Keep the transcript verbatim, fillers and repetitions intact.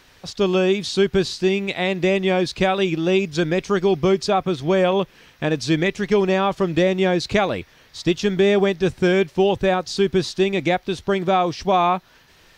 To leave, Super Sting and Danios Kelly lead. Symmetrical boots up as well, and it's Symmetrical now from Danios Kelly. Stitch and Bear went to third, fourth out Super Sting, a gap to Springvale Schwa.